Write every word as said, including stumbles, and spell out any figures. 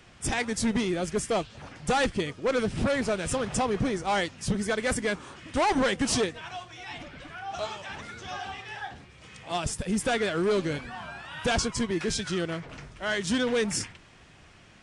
Tag the two B. That was good stuff. Dive kick. What are the frames on that? Someone tell me, please. All right, Swicky's got to guess again. Throw break. Good shit. Uh, uh, st he staggered that real good. Dash up two B. Good shit, Giona. All right, Judah wins.